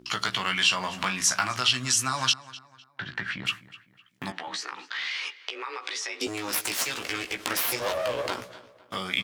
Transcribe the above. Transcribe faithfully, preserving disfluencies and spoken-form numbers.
которая лежала в больнице, она даже не знала, что это эфир. Ну, бог знал. И мама присоединилась к эфиру и, и просила Бога.